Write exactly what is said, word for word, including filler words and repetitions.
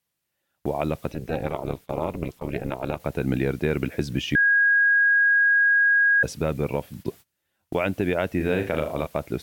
وعلقت الدائرة على القرار بالقول أن علاقة الملياردير بالحزب الشيوعي أسباب الرفض وعن تبعات ذلك على العلاقات